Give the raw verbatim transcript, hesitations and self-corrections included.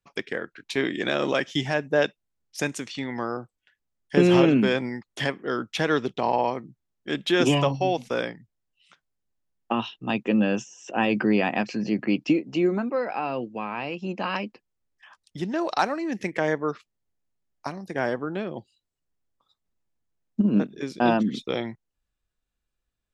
the character too, you know, like he had that sense of humor. His mm. husband, Kev, or Cheddar the dog, it just yeah. the whole thing. Oh my goodness, I agree. I absolutely agree. Do Do you remember uh why he died? You know, I don't even think I ever. I don't think I ever knew. Hmm. That is interesting. Um,